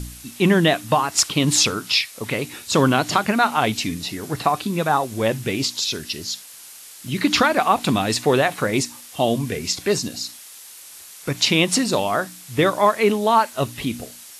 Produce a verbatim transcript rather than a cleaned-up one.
internet bots can search, okay? So we're not talking about iTunes here. We're talking about web-based searches. You could try to optimize for that phrase, home-based business. But chances are there are a lot of people